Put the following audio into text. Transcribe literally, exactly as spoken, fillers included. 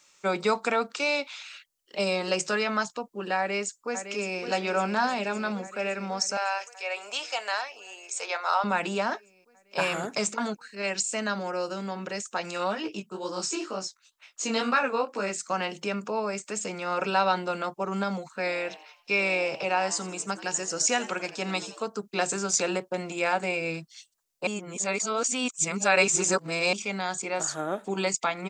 Pero yo creo que, eh, la historia más popular es, pues, que La Llorona era una mujer hermosa que era indígena y se llamaba María. Em, Ajá. esta mujer se enamoró de un hombre español y tuvo dos hijos. Sin embargo, pues, con el tiempo este señor la abandonó por una mujer que era de su misma clase social, porque aquí en México tu clase social dependía de indígenas, si eras full español